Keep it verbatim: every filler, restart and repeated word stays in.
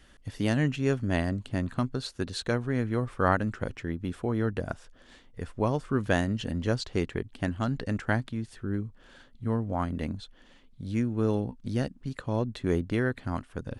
If the energy of man can compass the discovery of your fraud and treachery before your death, if wealth, revenge, and just hatred can hunt and track you through your windings, you will yet be called to a dear account for this.